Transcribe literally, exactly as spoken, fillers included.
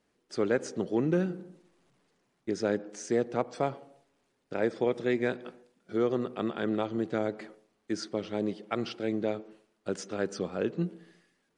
zur letzten Runde. Ihr seid sehr tapfer. Drei Vorträge hören an einem Nachmittag ist wahrscheinlich anstrengender als drei zu halten.